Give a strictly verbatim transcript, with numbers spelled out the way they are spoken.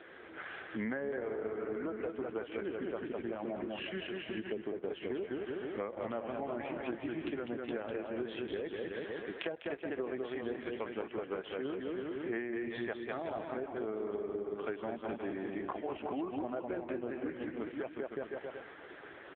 Mais euh, le plateau de Bassieux, et plus particulièrement le sud du plateau de Bassieux, euh, on a vraiment un gîte de dix-huit kilomètres carrés de silex, quatre catégories de silex sur le plateau de Bassieux, et certains en fait euh, présentent des, des grosses goules qu'on appelle des nodules qui peuvent faire faire faire faire.